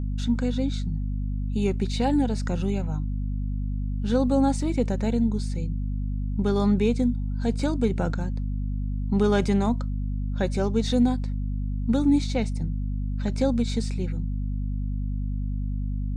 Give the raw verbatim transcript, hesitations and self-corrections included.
Хорошенькая женщина. Ее печально расскажу я вам. Жил-был на свете татарин Гусейн. Был он беден, хотел быть богат. Был одинок, хотел быть женат. Был несчастен, хотел быть счастливым.